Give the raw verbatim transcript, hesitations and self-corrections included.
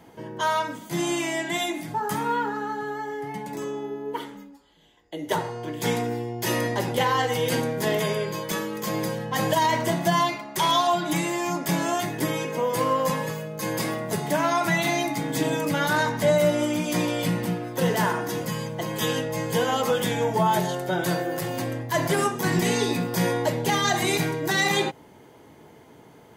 I'm feeling fine, and I believe I got it made. I'd like to thank all you good people for coming to my aid. But I'm a D W Washburn. I do believe